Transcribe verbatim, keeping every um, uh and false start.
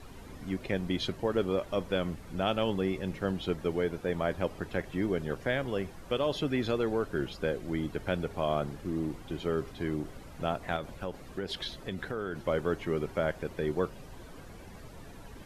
you can be supportive of them not only in terms of the way that they might help protect you and your family, but also these other workers that we depend upon who deserve to not have health risks incurred by virtue of the fact that they work